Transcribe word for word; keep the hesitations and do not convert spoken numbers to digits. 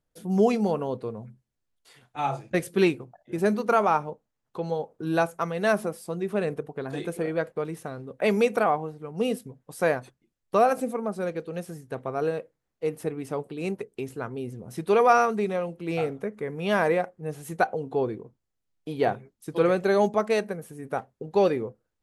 muy monótono. Ah, sí. Te explico. Quizá en tu trabajo, como las amenazas son diferentes porque la sí, gente claro. se vive actualizando, en mi trabajo es lo mismo. O sea, todas las informaciones que tú necesitas para darle el servicio a un cliente es la misma. Si tú le vas a dar un dinero a un cliente, claro. que en mi área necesita un código. Y ya. Si tú okay. le vas a entregar un paquete, necesita un código.